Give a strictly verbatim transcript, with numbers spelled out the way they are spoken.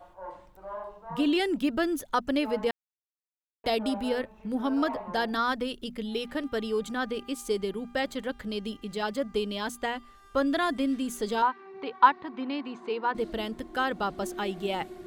Gillian gibbons अपने विद्यार्थी teddy bear, Muhammad दा नांऽ दे इक लेखन परियोजना दे हिस्से दे रूपै च रक्खने दी इजाजत देने आस्तै पंदरां दिन दी स'जा ते अट्ठ दिनें दी सेवा दे परैंत्त घर बापस आई गेआ ऐ।